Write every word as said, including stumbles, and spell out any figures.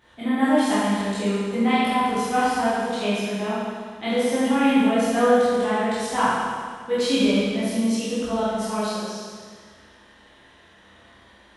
In another second or two the nightcap was thrust out of the chaise window, and a stentorian voice bellowed to the driver to stop, which he did as soon as he could pull up his horses.